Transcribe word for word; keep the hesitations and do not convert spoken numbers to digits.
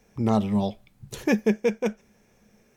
Not at all.